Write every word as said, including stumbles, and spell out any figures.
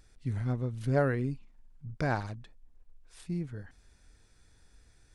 You have a very bad fever.